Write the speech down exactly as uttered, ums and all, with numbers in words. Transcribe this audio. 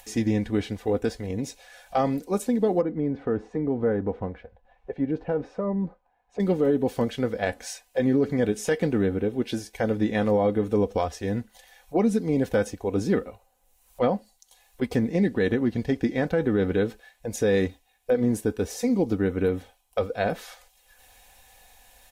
see the intuition for what this means. Um, let's think about what it means for a single variable function. If you just have some single variable function of x, and you're looking at its second derivative, which is kind of the analog of the Laplacian, what does it mean if that's equal to zero? Well, we can integrate it. We can take the antiderivative and say that means that the single derivative of f